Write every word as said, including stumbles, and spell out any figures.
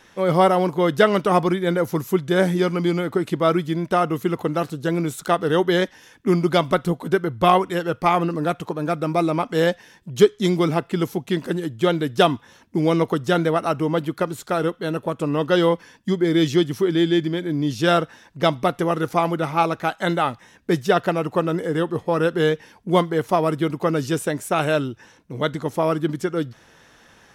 o e hoore amon ko jangonto habaruji en e fulfulde yernomino ko kibaruji ni taw do filo ko darto jangani sukabe rewbe dum dugam batte hokkude be bawde be paamno be gatta ko be gadda balla mabbe jojjingol hakkilo fukkin kany e jonde jam dum wonno ko jande wada do majju kambe sukabe rewbe ne ko to no gayo yube région ji fu e leydi meden Niger gam batte warde faamude haala ka endan be jiya kanadu ko nan e rewbe horebe wonbe fawar jondu ko na G cinq Sahel dum waddi ko fawar jombi tedo